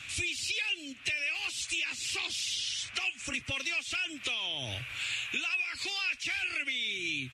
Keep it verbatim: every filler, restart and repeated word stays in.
Oficiante de hostias sos, Dumfries, por Dios santo. La bajó a Cherby.